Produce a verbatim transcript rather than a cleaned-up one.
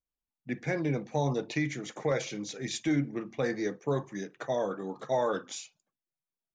Depending upon the teacher's questions, a student would play the appropriate card or cards.